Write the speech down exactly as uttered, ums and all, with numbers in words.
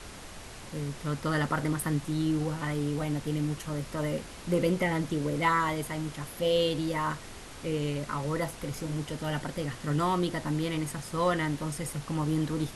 eh, toda la parte más antigua, y bueno, tiene mucho de esto de, de venta de antigüedades, hay mucha feria. Eh, ahora creció mucho toda la parte gastronómica también en esa zona, entonces es como bien turístico.